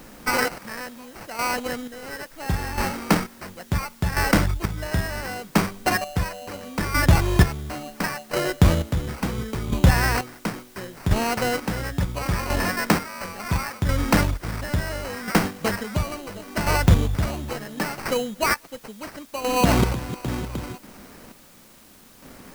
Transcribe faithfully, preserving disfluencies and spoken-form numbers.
First time you saw your middle class, you thought that it was love, but that was not enough to happen to that. There's others in the world, your heart don't know to turn, but the road with a thought and you can't get enough, so watch what you're wishing for.